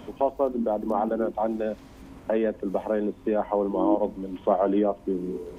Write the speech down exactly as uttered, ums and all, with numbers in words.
وخاصة بعد ما أعلنت عنه هيئة البحرين للسياحة والمعارض من فعاليات